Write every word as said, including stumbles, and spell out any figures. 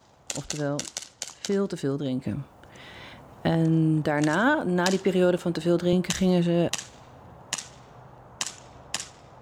Oftewel, veel te veel drinken. En daarna, na die periode van te veel drinken, gingen ze